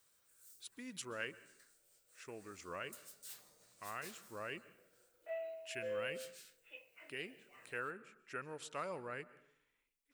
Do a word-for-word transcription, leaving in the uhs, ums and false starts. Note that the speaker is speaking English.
Speed's right, shoulders right, eyes right, chin right, gait, carriage, general style right.